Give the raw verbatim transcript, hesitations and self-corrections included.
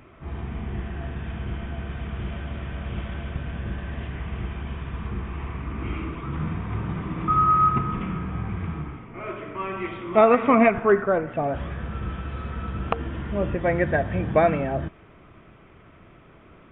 Oh, this one had free credits on it. Let's see if I can get that pink bunny out.